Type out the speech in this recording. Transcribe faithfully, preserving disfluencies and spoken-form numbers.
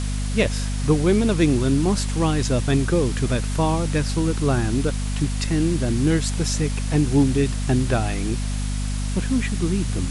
Yes, the women of England must rise up and go to that far desolate land to tend and nurse the sick and wounded and dying. But who should lead them?